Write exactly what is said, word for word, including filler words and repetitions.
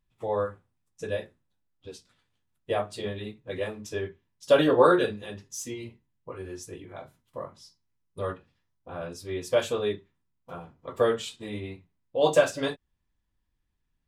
for today. Just the opportunity, again, to study your word and, and see what it is that you have for us. Lord, uh, as we especially uh, approach the Old Testament,